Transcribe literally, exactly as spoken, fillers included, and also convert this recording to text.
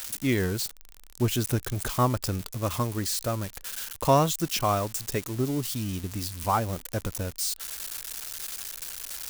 ears, which is the concomitant of a hungry stomach, caused the child to take little heed of these violent epithets.